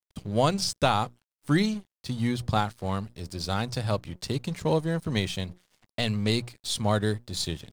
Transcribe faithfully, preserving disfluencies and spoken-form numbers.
one-stop, free-to-use platform is designed to help you take control of your information and make smarter decisions.